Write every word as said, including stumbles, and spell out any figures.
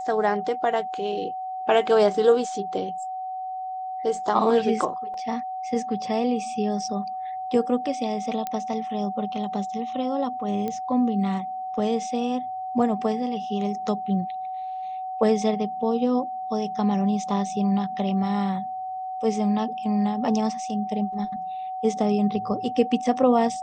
restaurante para que, para que vayas y lo visites. Está muy Ay, se rico. escucha, se escucha delicioso. Yo creo que sí ha de ser la pasta Alfredo, porque la pasta Alfredo la puedes combinar. Puede ser, bueno, puedes elegir el topping. Puede ser de pollo o de camarón y está así en una crema, pues en una, en una, bañados así en crema. Está bien rico. ¿Y qué pizza probaste?